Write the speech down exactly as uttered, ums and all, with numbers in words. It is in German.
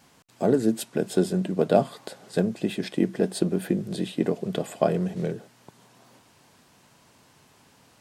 Alle Sitzplätze sind überdacht, sämtliche Stehplätze befinden sich jedoch unter freiem Himmel.